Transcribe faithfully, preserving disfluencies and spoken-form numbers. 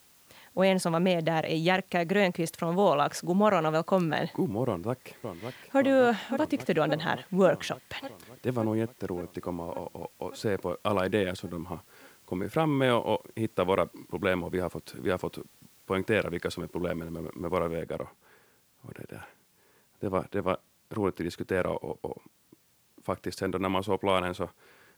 Och en som var med där är Jerker Grönqvist från Vålax. God morgon och välkommen. God morgon, tack. tack. Hör du, vad tyckte du om den här workshopen? Det var nog jätteroligt att komma och, och, och se på alla idéer som de har kommit fram med och, och hitta våra problem. Och vi har fått, vi har fått poängtera vilka som är problemen med, med våra vägar. Och, och det, där. Det, var, det var roligt att diskutera och, och faktiskt sen då när man såg planen så